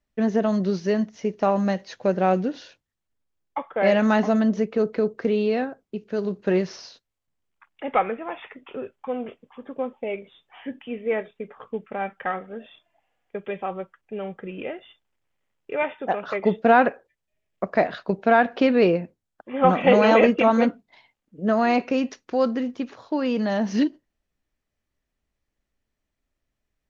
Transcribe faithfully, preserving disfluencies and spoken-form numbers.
mas eram duzentos e tal metros quadrados. Ok. Era mais ou menos aquilo que eu queria e pelo preço. Epá, mas eu acho que tu, quando, quando tu consegues, se quiseres tipo, recuperar casas, que eu pensava que não querias, eu acho que tu Ah, consegues. Recuperar, ok, recuperar Q B. Não, Ok, não é não é tipo. literalmente, não é cair de podre tipo ruínas.